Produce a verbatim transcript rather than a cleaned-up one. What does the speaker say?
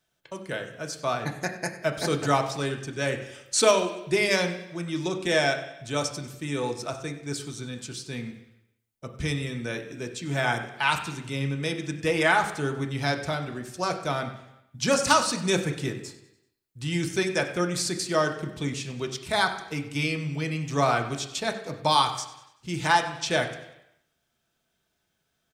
Okay, that's fine. Episode drops later today. So, Dan, when you look at Justin Fields, I think this was an interesting opinion that, that you had after the game and maybe the day after when you had time to reflect on just how significant do you think that thirty-six-yard completion, which capped a game-winning drive, which checked a box he hadn't checked,